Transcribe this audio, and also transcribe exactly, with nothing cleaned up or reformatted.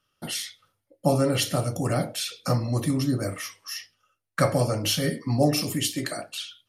Poden estar decorats amb motius diversos, que poden ser molt sofisticats.